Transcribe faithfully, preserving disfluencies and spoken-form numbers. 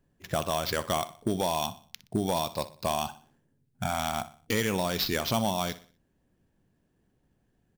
taas, joka kuvaa, kuvaa tota, ää, erilaisia samaan aikaan